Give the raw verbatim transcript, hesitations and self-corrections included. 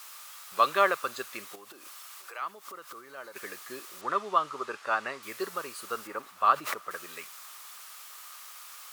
வங்காள பஞ்சத்தின் போது கிராமப்புற தொழிலாளர்களுக்கு உணவு வாங்குவதற்கான எதிர்மறை சுதந்திரம் பாதிக்கப்படவில்லை.